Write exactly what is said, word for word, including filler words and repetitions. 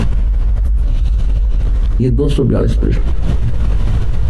ये दो सौ बयालीस प्रश्न।